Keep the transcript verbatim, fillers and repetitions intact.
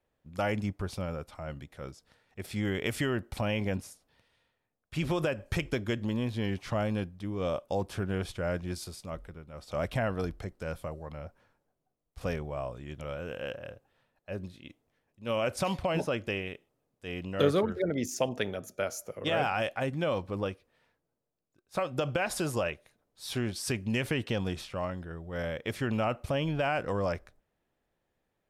ninety percent of the time, because if you're if you're playing against people that pick the good minions and you're trying to do a alternative strategy, it's just not good enough. So I can't really pick that if I want to play well, you know. And you know, at some points, like they they nerf. There's always going to be something that's best, though. Yeah, right? I I know, but like, so the best is like significantly stronger. Where if you're not playing that, or like